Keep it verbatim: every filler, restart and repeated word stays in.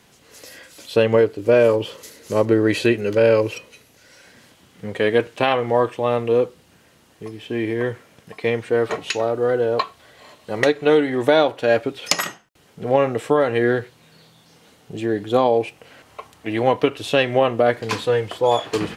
Same way with the valves. I'll be reseating the valves. Okay, I got the timing marks lined up. You can see here, the camshaft will slide right out. Now make note of your valve tappets. The one in the front here is your exhaust. You want to put the same one back in the same slot for the